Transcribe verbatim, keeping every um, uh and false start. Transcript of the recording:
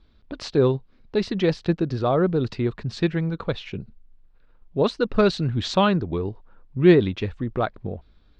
But still, they suggested the desirability of considering the question: was the person who signed the will really Geoffrey Blackmore?